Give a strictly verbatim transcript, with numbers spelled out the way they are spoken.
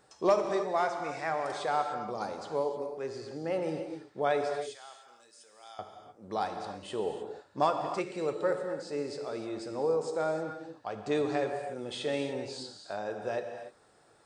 A lot of people ask me how I sharpen blades. Well, look, there's as many ways to sharpen as there are blades, I'm sure. My particular preference is I use an oil stone. I do have the machines uh, that